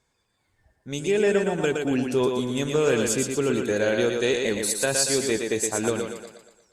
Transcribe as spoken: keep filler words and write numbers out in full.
Miguel era un hombre culto y miembro del círculo literario de Eustaquio de Tesalónica.